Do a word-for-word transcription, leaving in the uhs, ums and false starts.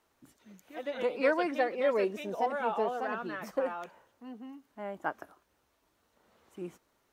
The, the earwigs pink, are earwigs and centipedes are centipedes. mm-hmm. I thought so. See.